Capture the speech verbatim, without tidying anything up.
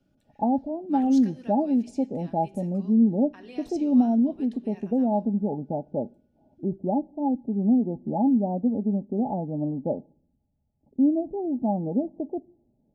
Artan mali ve yüksek enflasyon nedeniyle sıfır bir maliyet politikası da yardımcı olacaktır. İhtiyaç sahiplerine üretilen yardım ödenekleri ayrılmalıdır. İ M F uzmanları sıkı